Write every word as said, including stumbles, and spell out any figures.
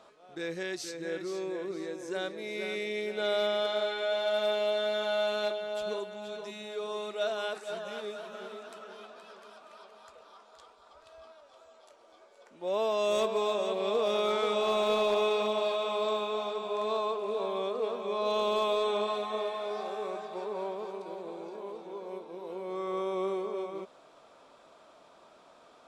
بهشت روی زمینم تو بودی و رفتی، بابا